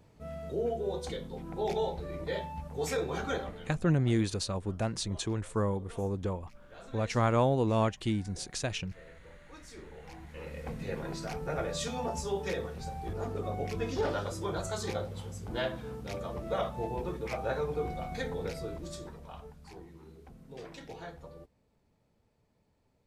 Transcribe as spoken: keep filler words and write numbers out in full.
ごじゅうごチケット、ごじゅうごという意味でごせんごひゃくえんなんだよ。Catherine amused herself with dancing to and fro before the door, while I tried all the large keys in succession. テーマにした、なんかね、週末をテーマにしたっていう、なんとか僕的にはなんかすごい懐かしい感じがしますよね。なんか僕が高校の時とか大学の時とか結構ね、そういう宇宙とかそういうの結構流行ったと思う。